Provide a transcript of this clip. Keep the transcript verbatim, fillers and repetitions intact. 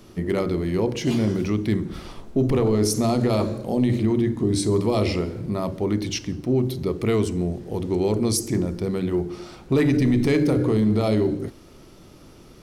i gradove i općine, međutim upravo je snaga onih ljudi koji se odvaže na politički put da preuzmu odgovornosti na temelju legitimiteta koji im daju